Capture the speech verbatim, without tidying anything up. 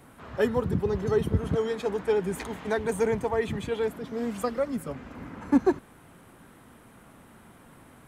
Ej mordy, bo nagrywaliśmy różne ujęcia do teledysków i nagle zorientowaliśmy się, że jesteśmy już za granicą.